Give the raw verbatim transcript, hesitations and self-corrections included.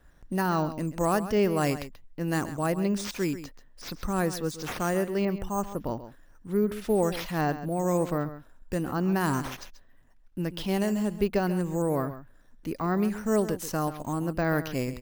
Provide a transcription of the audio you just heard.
Now, in broad daylight, in that widening street, surprise was decidedly impossible. Rude force had, moreover, been unmasked, and the cannon had begun to roar. The army hurled itself on the barricade.